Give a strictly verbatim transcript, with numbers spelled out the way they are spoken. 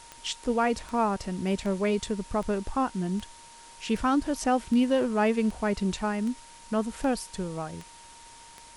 reached the White Hart and made her way to the proper apartment, she found herself neither arriving quite in time, nor the first to arrive.